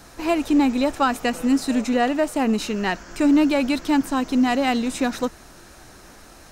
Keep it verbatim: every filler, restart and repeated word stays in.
Hər iki nəqliyyat vasitəsinin sürücüləri və sərnişinlər, Köhnə Gəgir kənd sakinləri əlli üç yaşlı